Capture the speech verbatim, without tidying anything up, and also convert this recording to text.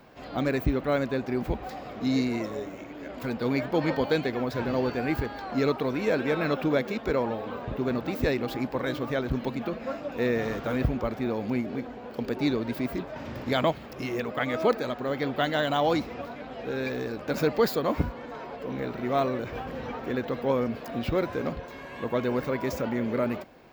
ha merecido claramente el triunfo y frente a un equipo muy potente como es el de Nuevo Tenerife. Y el otro día, el viernes, no estuve aquí, pero lo, tuve noticias y lo seguí por redes sociales un poquito. Eh, también fue un partido muy, muy competido, difícil, y ganó. Y el U C A N es fuerte, la prueba es que el U C A N ha ganado hoy eh, el tercer puesto, ¿no? Con el rival que le tocó en, en suerte, ¿no? Lo cual demuestra que es también un gran equipo.